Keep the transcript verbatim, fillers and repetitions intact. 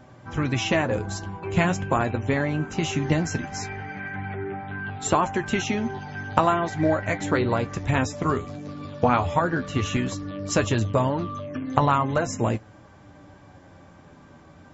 through the shadows cast by the varying tissue densities. Softer tissue allows more X-ray light to pass through, while harder tissues, such as bone, allow less light.